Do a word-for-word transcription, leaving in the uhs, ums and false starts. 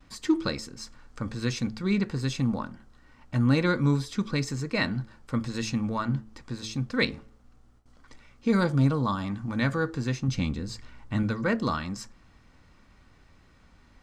It's two places, from position three to position one, and later it moves two places again, from position one to position three. Here I've made a line whenever a position changes, and the red lines